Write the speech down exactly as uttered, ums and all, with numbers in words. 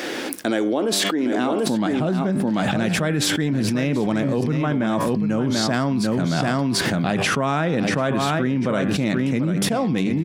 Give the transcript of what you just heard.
And I want to scream out for my husband, for my and I try to scream his name, but when I open my mouth, no sounds come out. I try and try to scream, but I can't. Can you tell me